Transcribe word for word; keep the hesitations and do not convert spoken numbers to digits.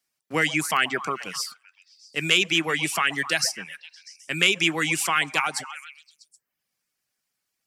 where you find your purpose. It may be where you find your destiny. It may be where you find God's